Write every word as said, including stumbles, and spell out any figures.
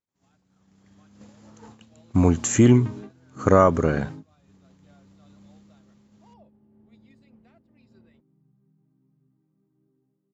мультфильм храброе.